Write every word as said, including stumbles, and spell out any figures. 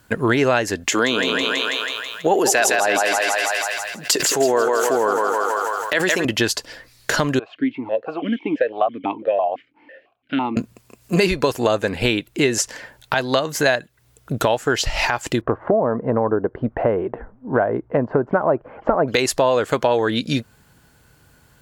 Realize a dream. What was that like to, for for everything to just come to a screeching halt? Because one of the things I love about golf, um, maybe both love and hate, is I love that golfers have to perform in order to be paid, right? And so it's not like it's not like baseball or football where you, you